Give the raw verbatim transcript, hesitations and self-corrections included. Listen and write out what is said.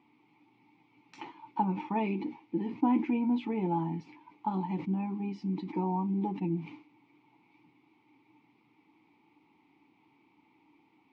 I'm afraid that if my dream is realized, I'll have no reason to go on living.